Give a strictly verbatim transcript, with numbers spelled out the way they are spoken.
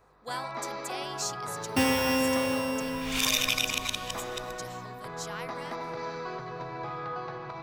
Well, today she is joining us to update Jehovah Jireh.